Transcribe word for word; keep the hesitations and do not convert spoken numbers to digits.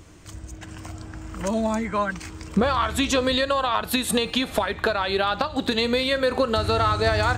Oh my God. मैं RC चमेलियन और RC snake की फाइट कराई रहा था, उतने में ये मेरे को नजर आ गया यार